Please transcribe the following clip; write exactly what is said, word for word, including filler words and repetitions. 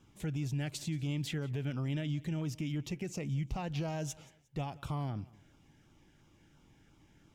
for these next few games here at Vivint Arena, you can always get your tickets at utah jazz dot com.